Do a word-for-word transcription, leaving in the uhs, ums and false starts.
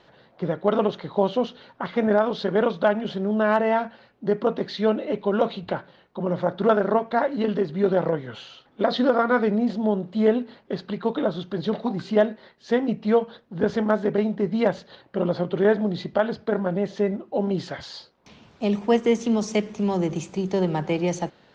que de acuerdo a los quejosos ha generado severos daños en una área de protección ecológica, como la fractura de roca y el desvío de arroyos. La ciudadana Denise Montiel explicó que la suspensión judicial se emitió desde hace más de veinte días, pero las autoridades municipales permanecen omisas. El juez décimo séptimo de Distrito de Materias